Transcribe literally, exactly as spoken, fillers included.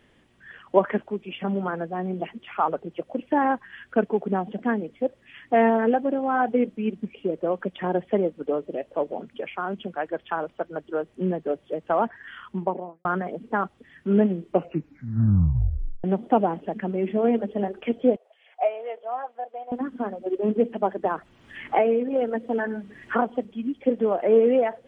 و کەرکووکیش هەمومان نەزانین لە هەچ حاڵەتێکی قورسە کەرکووک و ناوچەکانی تر لەبەرەوە بێ بیر بکرێتەوە کە چارەسەرێک بدۆزرێتەوە بۆم کێشان چونکە ئەگەر چارەسەر نەدۆزرێتەوە بە ڕۆژانە ئێستا من بەفی نقطە باسە کە مێژەوەی مەسەلەن کەسێک ئەوێ جواب بەردێنێ ناتوانێت بێنێتە بەغدا ئەوێ مەسەلەن هاوسەرگیری کردووە ئەوێ